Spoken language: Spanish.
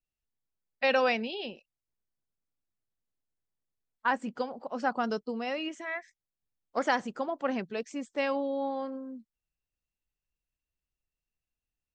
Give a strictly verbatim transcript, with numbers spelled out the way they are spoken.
Pero vení, así como, o sea, cuando tú me dices, o sea, así como por ejemplo existe un,